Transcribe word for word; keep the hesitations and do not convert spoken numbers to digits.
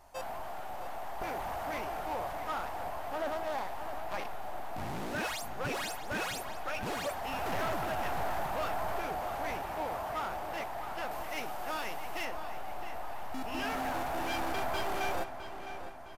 two, three, four, five. Hold it, hold it. Right. Left, right, left, right. Put the arrow to the hip. One, two, three, four, five, six, seven, eight, nine, ten.